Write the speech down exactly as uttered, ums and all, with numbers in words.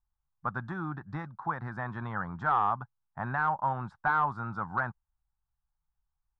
But the dude did quit his engineering job and now owns thousands of rent